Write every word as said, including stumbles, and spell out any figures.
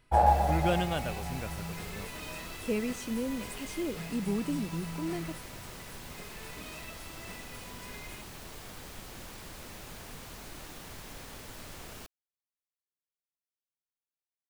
불가능하다고 생각하거든요. 게리 씨는 사실 이 모든 일이 꿈만 같...